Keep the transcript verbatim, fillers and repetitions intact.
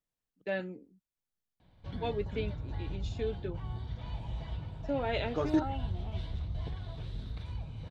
than what we think it, it should do. So I, I feel